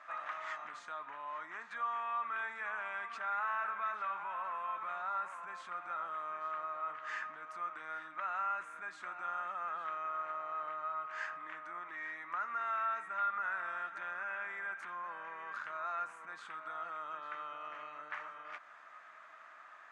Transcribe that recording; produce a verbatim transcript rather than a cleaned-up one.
به شبای جامعه کربلا وابسته شدم، به تو دل بسته شدم. میدونی من از همه غیر تو خسته شدم.